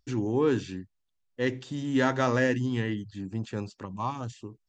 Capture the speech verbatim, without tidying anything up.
vejo hoje é que a galerinha aí de vinte anos para baixo